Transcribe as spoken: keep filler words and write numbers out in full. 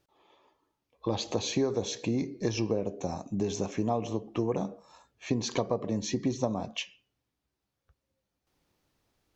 L'estació d'esquí és oberta des de finals d'octubre fins cap a principis de maig.